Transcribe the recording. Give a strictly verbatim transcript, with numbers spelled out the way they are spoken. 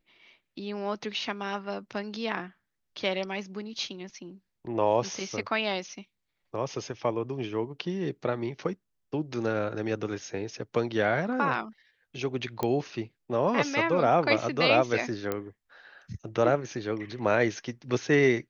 e um outro que chamava Pangueá, que era mais bonitinho, assim. Não sei se você Nossa, conhece. nossa, você falou de um jogo que pra mim foi tudo na, na minha adolescência. Panguear era Qual? jogo de golfe. É Nossa, mesmo? adorava, adorava esse Coincidência. jogo. Adorava esse jogo demais. Que você